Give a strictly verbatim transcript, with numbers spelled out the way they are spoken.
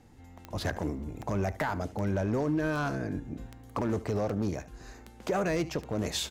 O sea, con, con la cama, con la lona, con lo que dormía. ¿Qué habrá hecho con eso?